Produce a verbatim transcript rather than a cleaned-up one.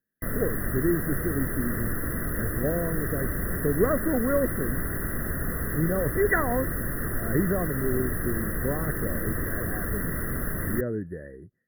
It is the silly season, as long as I... So Russell Wilson, you know, he goes. Uh, he's on the move to the Broncos. That happened the other day.